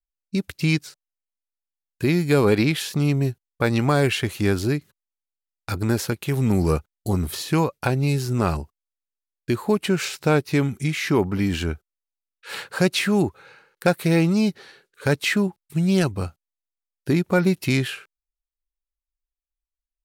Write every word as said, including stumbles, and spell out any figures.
и птиц. Ты говоришь с ними, понимаешь их язык?» Агнеса кивнула. Он все о ней знал. «Ты хочешь стать им еще ближе?» «Хочу, как и они, хочу в небо. Ты полетишь».